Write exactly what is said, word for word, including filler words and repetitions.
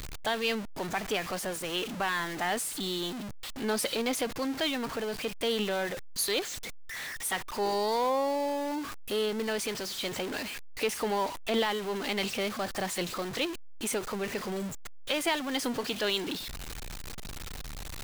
también compartía cosas de bandas y no sé, en ese punto yo me acuerdo que Taylor Swift sacó eh, mil novecientos ochenta y nueve, que es como el álbum en el que dejó atrás el country y se convirtió como un... Ese álbum es un poquito indie.